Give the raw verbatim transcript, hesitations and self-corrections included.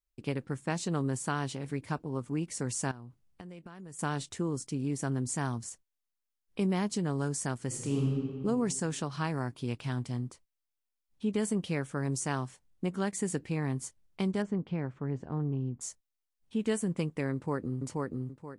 They get a professional massage every couple of weeks or so, and they buy massage tools to use on themselves. Imagine a low self-esteem, lower social hierarchy accountant. He doesn't care for himself, neglects his appearance, and doesn't care for his own needs. He doesn't think they're important, important, important.